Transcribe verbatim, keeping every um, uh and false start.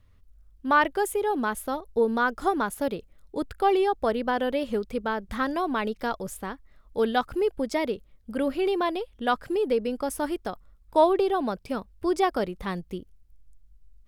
ମାର୍ଗଶିର ମାସ ଓ ମାଘ ମାସରେ ଉତ୍କଳୀୟ ପରିବାରରେ ହେଉଥିବା ଧାନ-ମାଣିକା ଓଷା ଓ ଲକ୍ଷ୍ମୀପୂଜାରେ ଗୃହିଣୀମାନେ ଲକ୍ଷ୍ମୀ ଦେବୀଙ୍କ ସହିତ କଉଡ଼ିର ମଧ୍ୟ ପୂଜା କରିଥାନ୍ତି ।